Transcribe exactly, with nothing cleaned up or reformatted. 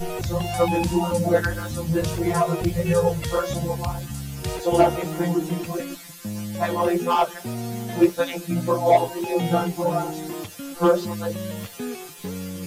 Some come into awareness of this reality in your own personal life. So let me pray with you, please. Heavenly Father, we thank you for all that you've done for us personally.